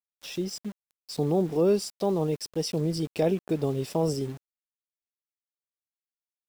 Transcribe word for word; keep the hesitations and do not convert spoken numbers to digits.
schismes sont nombreuses tant dans l'expression musicale que dans les fanzines.